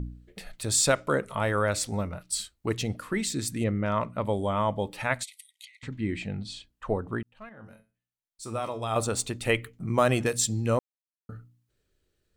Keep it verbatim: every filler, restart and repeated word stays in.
to separate I R S limits, which increases the amount of allowable tax contributions toward retirement. So that allows us to take money that's no